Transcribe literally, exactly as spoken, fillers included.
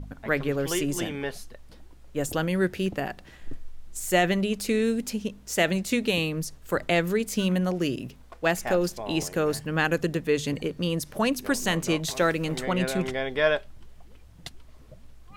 regular season. I completely missed it. Yes, let me repeat that. seventy-two, te- seventy-two games for every team in the league. West Cat's Coast, falling, East Coast, man. No matter the division. It means points no, percentage no, no. starting in I'm twenty-two. I'm going to get it.